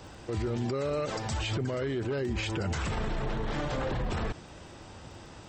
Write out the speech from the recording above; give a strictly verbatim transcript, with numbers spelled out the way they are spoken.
Azərbaycanda ictimai rəy işlənir.